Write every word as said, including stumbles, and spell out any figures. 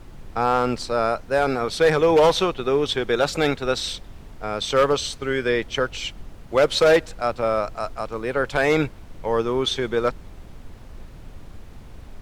And uh, then I'll say hello also to those who will be listening to this uh, service through the church website at a, at a later time, or those who will be listening